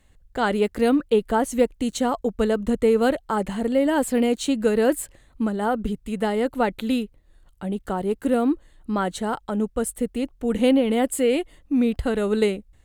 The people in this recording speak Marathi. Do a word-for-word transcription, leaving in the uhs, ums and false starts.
कार्यक्रम एकाच व्यक्तीच्या उपलब्धतेवर आधारलेला असण्याची गरज मला भीतीदायक वाटली आणि कार्यक्रम माझ्या अनुपस्थितीत पुढे नेण्याचे मी ठरवले.